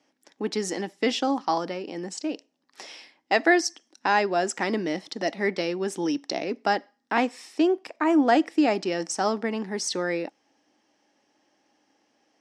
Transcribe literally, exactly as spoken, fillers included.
which is an official holiday in the state. At first, I was kind of miffed that her day was Leap Day, but I think I like the idea of celebrating her story